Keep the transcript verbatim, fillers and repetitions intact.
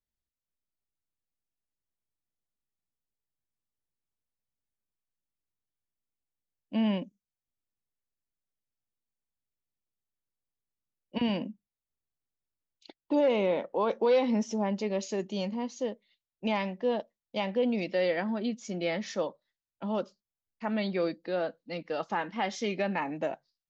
嗯嗯。对，我我也很喜欢这个设定，它是两个两个女的，然后一起联手，然后他们有一个那个反派是一个男的。